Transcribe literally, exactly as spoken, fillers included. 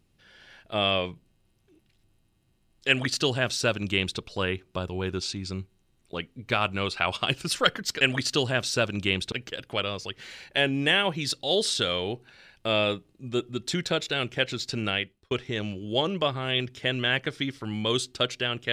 Uh, and we still have seven games to play, by the way, this season. Like, God knows how high this record's going. And we still have seven games to get, quite honestly. And now he's also, uh, the, the two touchdown catches tonight put him one behind Ken McAfee for most touchdown catches